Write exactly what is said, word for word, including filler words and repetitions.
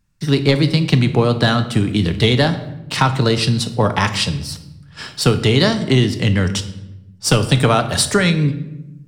Basically, everything can be boiled down to either data, calculations, or actions. So data is inert. So think about a string